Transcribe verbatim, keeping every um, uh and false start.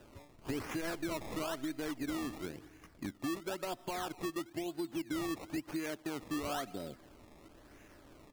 recebe a chave da igreja e cuida da parte do povo de Deus que te é confiada.